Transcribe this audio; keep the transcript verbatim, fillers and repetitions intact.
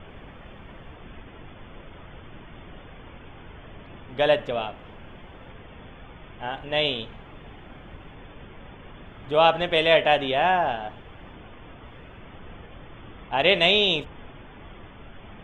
गलत जवाब। हाँ नहीं, जो आपने पहले हटा दिया। अरे नहीं,